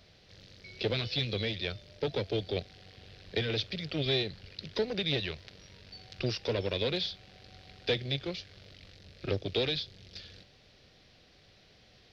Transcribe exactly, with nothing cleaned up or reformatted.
que van haciendo mella, poco a poco, en el espíritu de, ¿cómo diría yo? Tus colaboradores, técnicos, locutores,